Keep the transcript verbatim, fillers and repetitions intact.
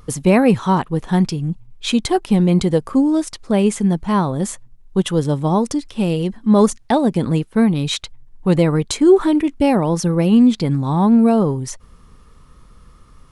was very hot with hunting, she took him into the coolest place in the palace, which was a vaulted cave most elegantly furnished, where there were two hundred barrels arranged in long rows.